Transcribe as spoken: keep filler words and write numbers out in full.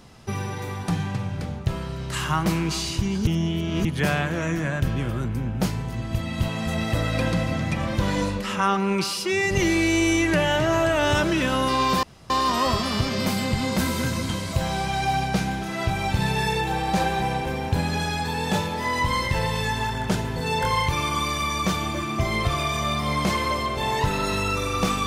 당신이라면 당신이라면